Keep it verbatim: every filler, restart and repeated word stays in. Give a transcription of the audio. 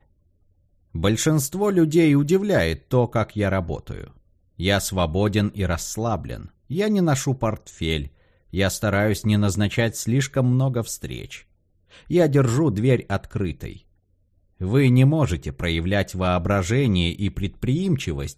Большинство людей удивляет то, как я работаю. Я свободен и расслаблен. Я не ношу портфель. Я стараюсь не назначать слишком много встреч. Я держу дверь открытой. Вы не можете проявлять воображение и предприимчивость,